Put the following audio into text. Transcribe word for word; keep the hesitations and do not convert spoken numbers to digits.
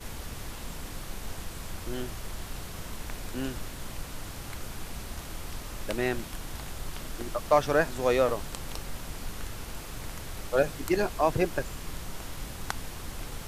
امم امم تمام. بنقطع شرايح صغيره. شرايح كبيره، اه فهمتك.